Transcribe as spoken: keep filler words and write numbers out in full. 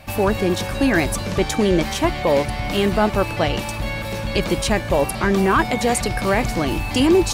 fourth inch clearance between the check bolt and bumper plate. If the check bolts are not adjusted correctly, damage